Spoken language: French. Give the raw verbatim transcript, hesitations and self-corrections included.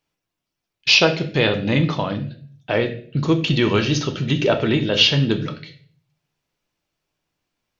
Chaque paire Namecoin a une copie du registre public appelé la chaîne de blocs.